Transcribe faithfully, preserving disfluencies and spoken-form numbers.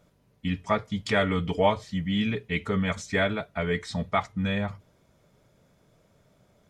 Il pratiqua le droit civil et commercial avec son partenaire.